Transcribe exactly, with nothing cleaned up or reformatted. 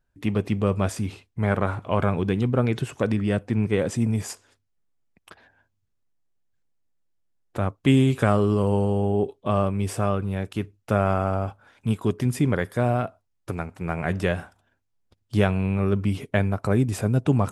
tiba-tiba masih merah orang udah nyebrang itu suka diliatin kayak sinis. Tapi kalau eh, misalnya kita ngikutin sih mereka tenang-tenang aja. Yang lebih enak lagi di sana tuh